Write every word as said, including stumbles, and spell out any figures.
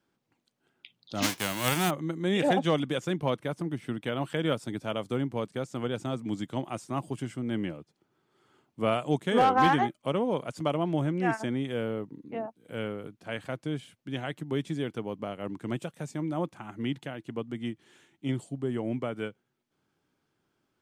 دمت گرم. آره نه من خیلی جالبه اصلا این پادکستم که شروع کردم خیلی هستن که طرفدار این پادکستن ولی اصلا از موزیکام اصلا خوششون نمیاد و اوکی میدونی. آره بابا اصلا برای من مهم نیست. یعنی ته خطش میدونی هر کی با یه چیزی ارتباط برقرار میکنه. من هیچ کسی هم نباید تحمیل کرد که باید بگی این خوبه یا اون بده.